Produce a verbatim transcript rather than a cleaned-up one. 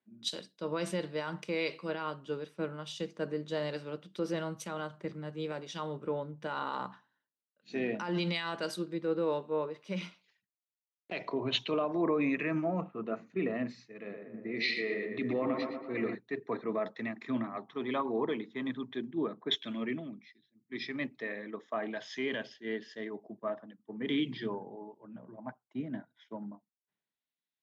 Certo, poi serve anche coraggio per fare una scelta del genere, soprattutto se non si ha un'alternativa, diciamo, pronta, mhmm, Sì. allineata subito dopo, perché Ecco, questo lavoro in remoto da freelancer invece di buono c'è quello che te puoi trovartene anche un altro di lavoro e li tieni tutti e due, a questo non rinunci, semplicemente lo fai la sera se sei occupata nel pomeriggio o, o la mattina, insomma.